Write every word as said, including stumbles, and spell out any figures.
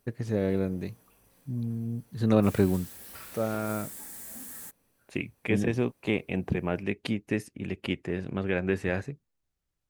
Creo que sea grande. Mm, es una buena pregunta. Sí, ¿qué es Mm, eso que entre más le quites y le quites, más grande se hace?